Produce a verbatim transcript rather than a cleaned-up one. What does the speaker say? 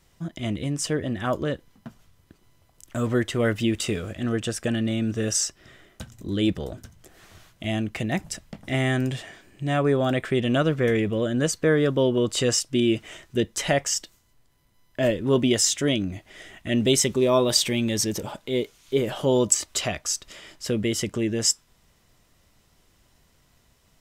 and insert an outlet over to our view two, and we're just going to name this label and connect. And now we want to create another variable, and this variable will just be the text. Uh, it will be a string, and basically all a string is it it it holds text. So basically this